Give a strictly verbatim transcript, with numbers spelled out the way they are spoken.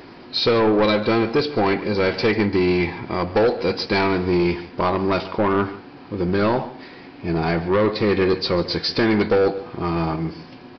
So what I've done at this point is I've taken the uh, bolt that's down in the bottom left corner of the mill, and I've rotated it so it's extending the bolt um,